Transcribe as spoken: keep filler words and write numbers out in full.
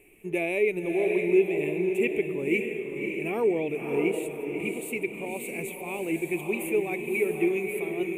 Today and in the world we live in, typically, in our world at least, people see the cross as folly because we feel like we are doing fine